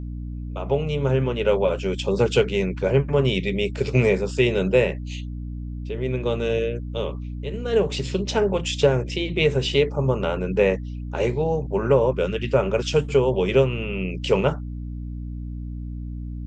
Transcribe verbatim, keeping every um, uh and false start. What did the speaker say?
마복님 할머니라고 아주 전설적인 그 할머니 이름이 그 동네에서 쓰이는데 재밌는 거는 어 옛날에 혹시 순창고추장 티비에서 씨에프 한번 나왔는데 아이고 몰라 며느리도 안 가르쳐줘 뭐 이런 기억나?